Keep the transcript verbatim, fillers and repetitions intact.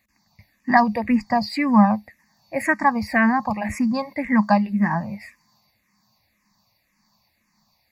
La autopista Seward es atravesada por las siguientes localidades.